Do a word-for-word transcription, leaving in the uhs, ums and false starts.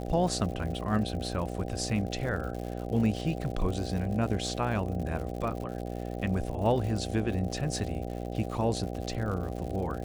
Paul sometimes arms himself with the same terror, only he composes in another style than that of Butler, and with all his vivid intensity, he calls it the terror of the Lord.